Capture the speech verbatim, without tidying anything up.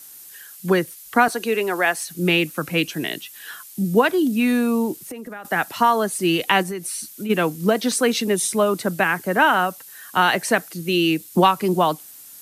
with prosecuting arrests made for patronage. What do you think about that policy as it's, you know, legislation is slow to back it up, uh, except the walking while